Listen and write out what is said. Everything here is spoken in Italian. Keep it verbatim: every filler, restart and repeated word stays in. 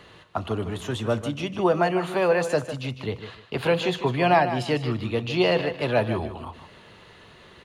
Antonio Preziosi va al T G due, Mario Orfeo resta al T G tre e Francesco Pionati si aggiudica G R e Radio uno.